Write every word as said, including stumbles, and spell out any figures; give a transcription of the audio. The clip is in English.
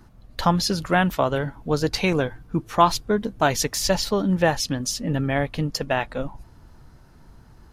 Thomas's grandfather was a tailor who prospered by successful investments in American tobacco.